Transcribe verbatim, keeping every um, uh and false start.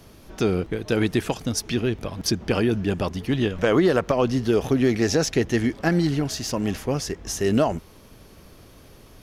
Tu avais été fort inspiré par cette période bien particulière. Ben oui, il y a la parodie de Julio Iglesias qui a été vue un million six cent mille fois, c'est, c'est énorme.